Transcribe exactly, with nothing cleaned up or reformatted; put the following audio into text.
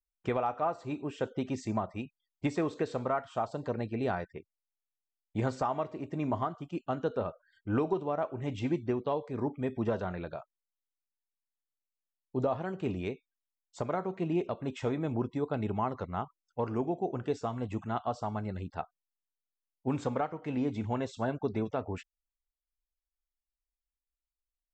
केवल आकाश ही उस शक्ति की सीमा थी जिसे उसके सम्राट शासन करने के लिए आए थे। यह सामर्थ्य इतनी महान थी कि अंततः लोगों द्वारा उन्हें जीवित देवताओं के रूप में पूजा जाने लगा। उदाहरण के लिए, सम्राटों के लिए अपनी छवि में मूर्तियों का निर्माण करना और लोगों को उनके सामने झुकना असामान्य नहीं था। उन सम्राटों के लिए जिन्होंने स्वयं को देवता घोषित